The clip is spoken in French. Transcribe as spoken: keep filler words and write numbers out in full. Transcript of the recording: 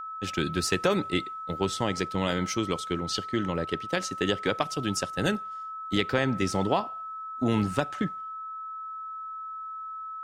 de, de cet homme, et on ressent exactement la même chose lorsque l'on circule dans la capitale, c'est-à-dire qu'à partir d'une certaine heure, il y a quand même des endroits où on ne va plus.